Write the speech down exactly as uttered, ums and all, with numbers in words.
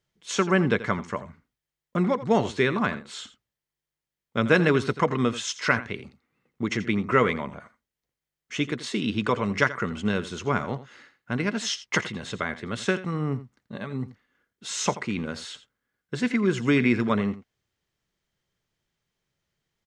surrender come from? And what was the alliance? And then there was the problem of Strappy, which had been growing on her. She could see he got on Jackram's nerves as well, and he had a struttiness about him, a certain um, sockiness, as if he was really the one in